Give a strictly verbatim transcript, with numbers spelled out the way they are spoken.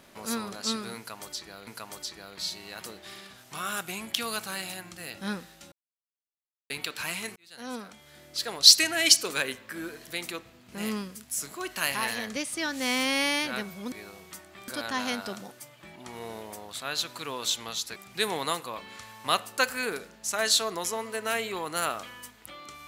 もそうだし、うんうん、文化も違う文化も違うし、あとまあ勉強が大変で、うん、勉強大変って言うじゃないですか、うん、しかもしてない人が行く勉強ね、うん、すごい大変大変ですよね。でも本当大変と思う。もう最初苦労しました。でもなんか全く最初望んでないような